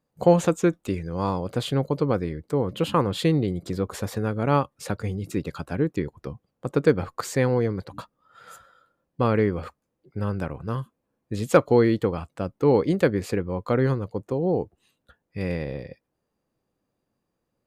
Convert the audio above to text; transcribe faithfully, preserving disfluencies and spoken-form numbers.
考察っていうのは、私の言葉で言うと、著者の心理に帰属させながら作品について語るということ。まあ、例えば伏線を読むとか、まあ、あるいはふ、なんだろうな。実はこういう意図があったと、インタビューすれば分かるようなことを、え